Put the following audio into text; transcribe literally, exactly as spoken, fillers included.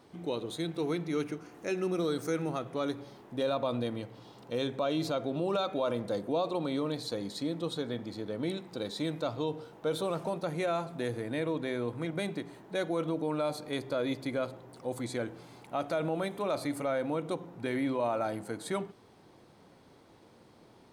cuatrocientos veintiocho el número de enfermos actuales de la pandemia. El país acumula cuarenta y cuatro millones seiscientos setenta y siete mil trescientas dos personas contagiadas desde enero de dos mil veinte, de acuerdo con las estadísticas oficiales. Hasta el momento, la cifra de muertos debido a la infección